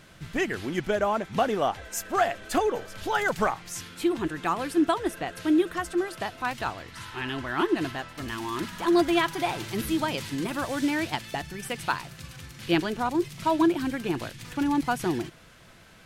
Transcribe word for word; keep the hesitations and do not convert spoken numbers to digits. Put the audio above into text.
Bigger when you bet on moneyline, spread, totals, player props. two hundred dollars in bonus bets when new customers bet five dollars. I know where I'm going to bet from now on. Download the app today and see why it's never ordinary at Bet three sixty-five. Gambling problem? Call one eight hundred gambler. twenty-one plus only.